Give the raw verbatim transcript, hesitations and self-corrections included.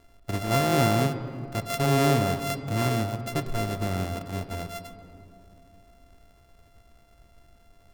Bergaya atau luas dengan maksud